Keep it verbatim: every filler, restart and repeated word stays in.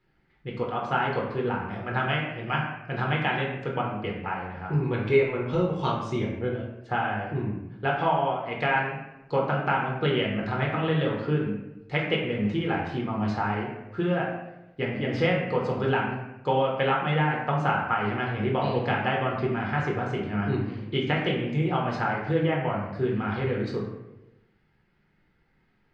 มีกฎออฟไซด์กฎคืนหลังเนี่ยมันทำให้เห็นไหมมันทำให้การเล่นฟุตบอลมันเปลี่ยนไปนะครับเหมือนเกมมันเพิ่มความเสี่ยงด้วยนะใช่แล้วพอไอ้การกฎต่างๆมันเปลี่ยนมันทำให้ต้องเล่นเร็วขึ้นเทคนิคหนึ่งที่หลายทีมเอามาใช้เพื่ออย่างอย่างเช่นกฎส่งคืนหลังโกไปรับไม่ได้ต้องสาดไปใช่ไหมอย่างที่บอกโอกาสได้บอลคืนมาห้าสิบ ห้าสิบใช่ไหมอีกแทคนิคนึงที่เอามาใช้เพื่อแย่งบอลคืนมาให้เร็วที่สุด